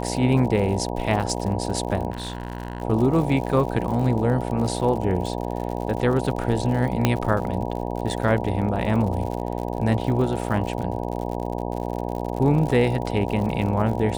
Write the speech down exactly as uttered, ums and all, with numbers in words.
succeeding days passed in suspense, for Ludovico could only learn from the soldiers that there was a prisoner in the apartment described to him by Emily, and that he was a Frenchman, whom they had taken in one of their